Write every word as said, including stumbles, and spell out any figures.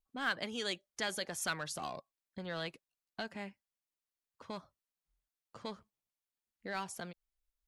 Mom. And he like does like a somersault. And you're like, okay, cool, cool. You're awesome.